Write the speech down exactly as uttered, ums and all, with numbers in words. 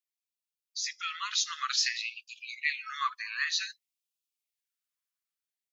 Si pel març no marcegen i per l'abril no abril·legen...